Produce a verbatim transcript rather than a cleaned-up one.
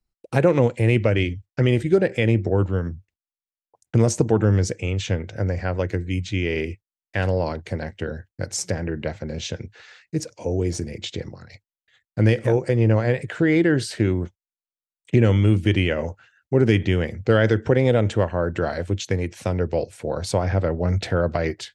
I don't know anybody. I mean, if you go to any boardroom, unless the boardroom is ancient and they have like a V G A analog connector that's standard definition, it's always an H D M I. And they, yeah. oh, and you know, and creators who, you know, move video, what are they doing? They're either putting it onto a hard drive, which they need Thunderbolt for. So I have a one terabyte